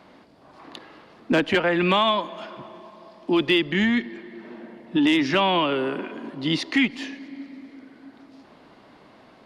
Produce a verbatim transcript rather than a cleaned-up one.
Naturellement, au début, les gens euh, discutent